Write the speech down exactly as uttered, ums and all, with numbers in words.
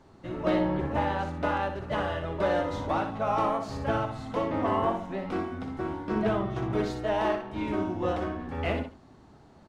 When you pass by the diner where the squad car stops for coffee, don't you wish that you were empty?